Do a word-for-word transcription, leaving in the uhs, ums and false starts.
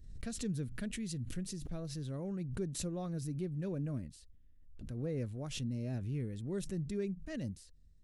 Customs of countries and princes' palaces are only good so long as they give no annoyance. But the way of Washenneav here is worse than doing penance.